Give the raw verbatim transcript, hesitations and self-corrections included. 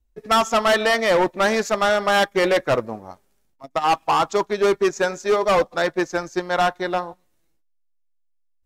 जितना समय लेंगे उतना ही समय में मैं अकेले कर दूंगा। मतलब आप पांचों की जो इफिशियंसी होगा उतना इफिशियंसी मेरा अकेला होगा।